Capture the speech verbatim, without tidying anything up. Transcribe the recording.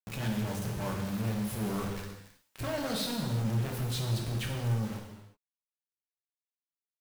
county health department, and for kind of some of the differences between